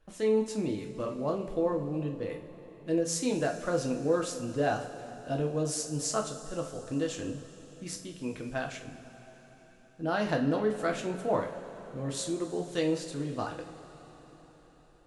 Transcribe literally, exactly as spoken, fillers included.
Nothing to me but one poor wounded babe, and it seemed at present worse than death, that it was in such a pitiful condition, bespeaking compassion. And I had no refreshing for it, nor suitable things to revive it.